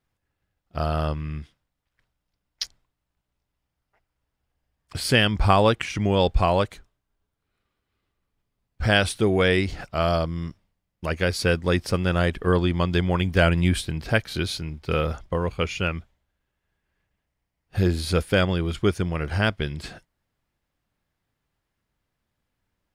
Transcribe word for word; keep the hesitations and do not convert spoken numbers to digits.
Um, Sam Pollock, Shmuel Pollock, passed away, um, like I said, late Sunday night, early Monday morning down in Houston, Texas, and uh, Baruch Hashem, his uh, family was with him when it happened.